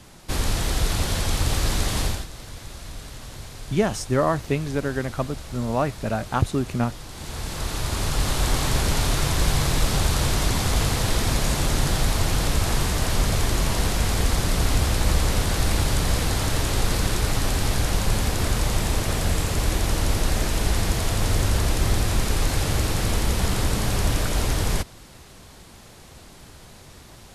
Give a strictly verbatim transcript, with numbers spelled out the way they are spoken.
Yes, there are things that are going to come up in life that I absolutely cannot